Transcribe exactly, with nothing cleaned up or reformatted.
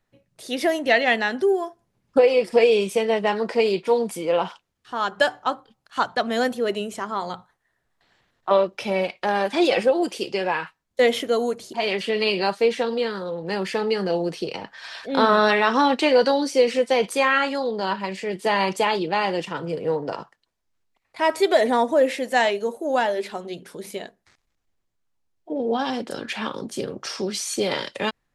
提升一点点难度。可以可以，现在咱们可以终极了。好的，哦，好的，没问题，我已经想好了。OK，呃，它也是物体对吧？对，是个物体。它也是那个非生命、没有生命的物体。嗯，嗯、然后这个东西是在家用的，还是在家以外的场景用的？它基本上会是在一个户外的场景出现。户外的场景出现。